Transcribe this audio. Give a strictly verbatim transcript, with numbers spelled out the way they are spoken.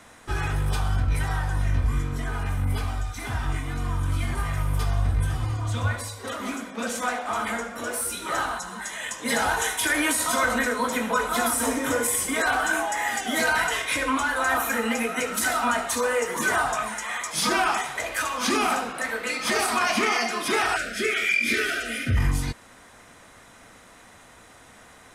Right on her pussy, yeah, yeah. Sure you stores, nigga, looking boy, you some pussy, yeah, yeah. Hit my line for the nigga, they check my Twitter, yeah, yeah. They call me yeah. Nigga, they check my handle, yeah, yeah, yeah.